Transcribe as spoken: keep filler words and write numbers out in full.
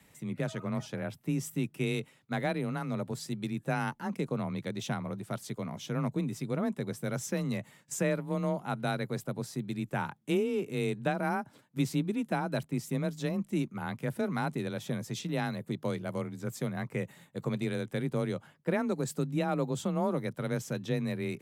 Mi piace conoscere artisti che magari non hanno la possibilità anche economica, diciamolo, di farsi conoscere, no? Quindi sicuramente queste rassegne servono a dare questa possibilità e eh, darà visibilità ad artisti emergenti ma anche affermati della scena siciliana, e qui poi la valorizzazione anche eh, come dire del territorio, creando questo dialogo sonoro che attraversa generi